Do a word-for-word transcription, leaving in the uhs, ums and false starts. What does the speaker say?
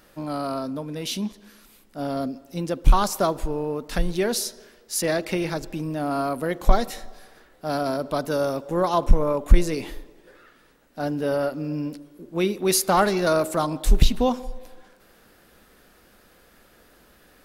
uh, nomination. Uh, in the past of uh, ten years, C I K has been uh, very quiet, uh, but uh, grew up uh, crazy. And uh, um, we, we started uh, from two people.